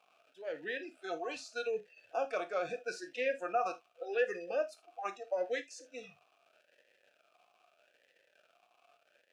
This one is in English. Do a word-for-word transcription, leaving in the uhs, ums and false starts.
Do I really feel rested, or I've got to go hit this again for another eleven months before I get my weeks again?